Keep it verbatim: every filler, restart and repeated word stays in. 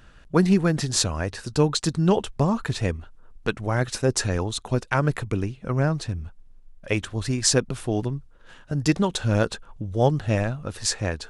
When he went inside, the dogs did not bark at him, but wagged their tails quite amicably around him, ate what he set before them, and did not hurt one hair of his head.